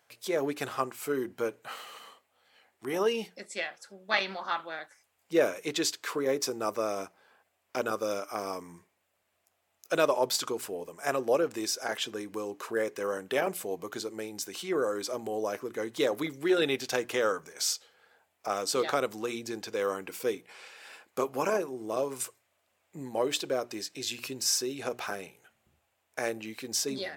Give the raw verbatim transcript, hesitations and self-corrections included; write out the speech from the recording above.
yeah, we can hunt food, but really? It's, yeah, it's way more hard work. Yeah, it just creates another, another, um, another obstacle for them. And a lot of this actually will create their own downfall because it means the heroes are more likely to go, yeah, we really need to take care of this. Uh, so yeah. It kind of leads into their own defeat. But what I love most about this is you can see her pain and you can see yeah.